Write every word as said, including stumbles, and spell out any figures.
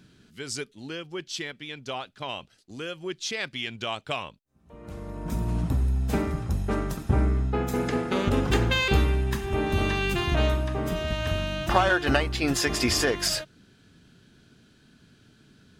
Visit live with champion dot com. live with champion dot com. Prior to nineteen sixty-six,